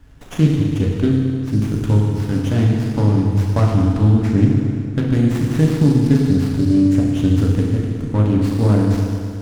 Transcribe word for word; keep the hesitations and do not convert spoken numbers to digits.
Its objective, since the talk of Saint James following the fighting of Dawntree, had been successful resistance to the infections that had hit the body of Squires.